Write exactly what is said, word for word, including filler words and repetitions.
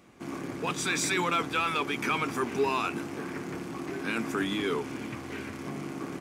Once they see what I've done, they'll be coming for blood. And for you.